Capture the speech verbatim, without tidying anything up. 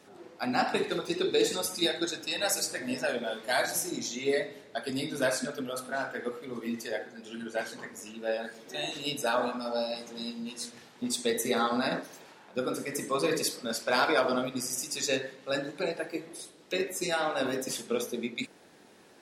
A napriek tomu tieto bežnosti, akože tie nás až tak nezaujímajú. Každý si ich žije a keď niekto začne o tom rozprávať, tak o chvíľu vidíte, ako ten druhý začne tak zývať. To nie je nič zaujímavé, to nie je nič, nič špeciálne. A dokonca keď si pozriete správy alebo noviny, zistíte, že len úplne také špeciálne veci sú proste vypichnuté.